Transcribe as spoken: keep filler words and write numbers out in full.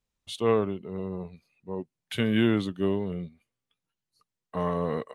started uh, about ten years ago, and uh,